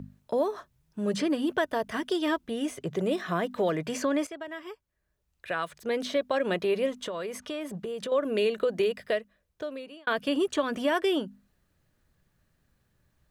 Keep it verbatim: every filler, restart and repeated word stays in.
ओह, मुझे नहीं पता था कि यह पीस इतने हाई क्वालिटी सोने से बना है। क्राफ्ट्समैनशिप और मटीरियल चॉइस के इस बेजोड़ मेल को देखकर तो मेरी आंखें ही चौंधिया गईं।